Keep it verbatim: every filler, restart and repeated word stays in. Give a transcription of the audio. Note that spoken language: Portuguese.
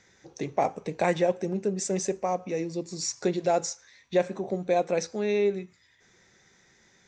tem papa, tem cardeal que tem muita ambição em ser papa, e aí os outros candidatos já ficam com o pé atrás com ele.